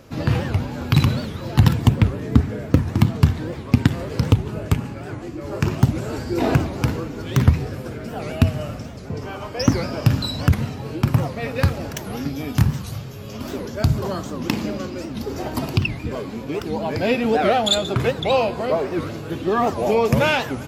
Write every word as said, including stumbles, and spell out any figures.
I made it with that one. That was a big ball, bro. The girl was not.